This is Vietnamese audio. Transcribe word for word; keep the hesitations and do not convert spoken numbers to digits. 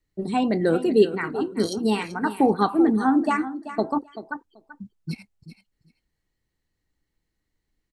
hay mình lựa cái việc nào nó nhẹ nhàng mà nó phù hợp với mình hơn chăng? Cậu có, cậu có